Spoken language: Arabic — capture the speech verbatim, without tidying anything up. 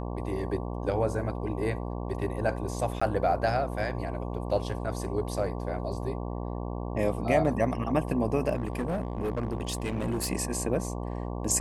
بت... بت... اللي هو زي ما تقول ايه، بتنقلك للصفحه اللي بعدها، فاهم يعني ما بتفضلش في نفس الويب سايت، فاهم قصدي؟ ايوه جامد يا عم، انا عملت الموضوع ده قبل كده برضه ب اتش تي ام ال و سي اس اس بس بس